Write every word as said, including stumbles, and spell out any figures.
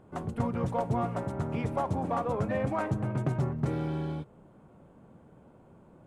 Tout nous comprendre qu'il faut qu'on pardonne moins.